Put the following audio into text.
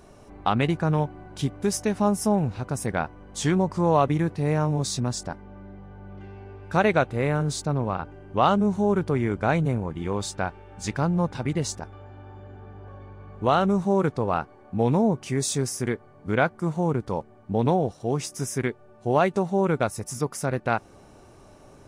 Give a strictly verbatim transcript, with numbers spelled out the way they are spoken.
アメリカのキップ・ステファンソーン博士が注目を浴びる提案をしました。彼が提案したのは、ワームホールという概念を利用した時間の旅でした。ワームホールとは、物を吸収するブラックホールと物を放出するホワイトホールが接続された